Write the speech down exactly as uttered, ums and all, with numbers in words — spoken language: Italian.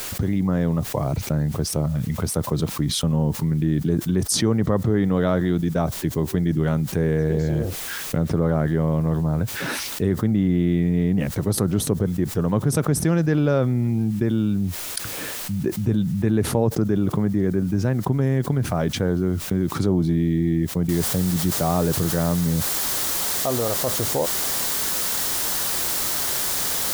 prima e una quarta in questa, in questa cosa qui. Sono come di le, lezioni proprio in orario didattico, quindi durante, sì, sì. durante l'orario normale. E quindi niente, questo è giusto per dirtelo. Ma questa questione del, del, del delle foto, del, come dire, del design, come, come fai? Cioè, cosa usi? Come dire, stai in digitale, programmi? Allora faccio foto.